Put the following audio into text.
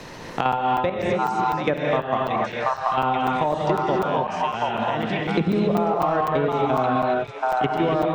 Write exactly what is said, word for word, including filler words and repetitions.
Uh, basically, you get a project uh, called Digital Phones. Uh, and if you, if you uh, are a, uh, if you are